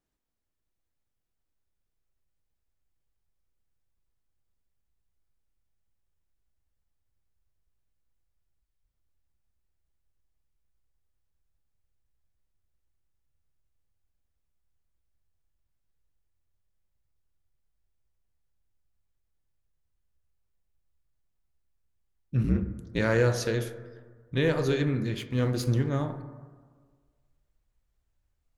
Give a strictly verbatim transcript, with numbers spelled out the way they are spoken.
Mhm. Ja, ja, safe. Nee, also eben, ich bin ja ein bisschen jünger.